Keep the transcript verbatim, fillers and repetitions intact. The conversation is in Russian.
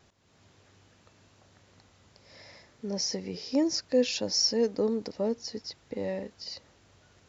носовихинское шоссе дом двадцать пять